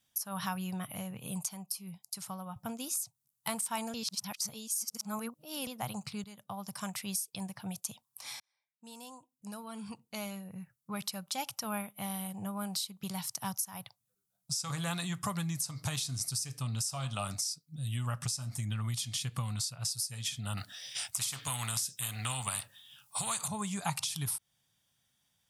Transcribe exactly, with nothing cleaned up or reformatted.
So how you uh, intend to, to follow up on these. And finally, that included all the countries in the committee, meaning no one uh, were to object or uh, no one should be left outside. So, Helene, you probably need some patience to sit on the sidelines. You representing the Norwegian Ship Owners Association and the ship owners in Norway. How, how are you actually